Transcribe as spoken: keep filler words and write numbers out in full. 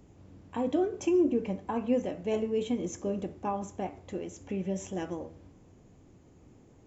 I don't think you can argue that valuation is going to bounce back to its previous level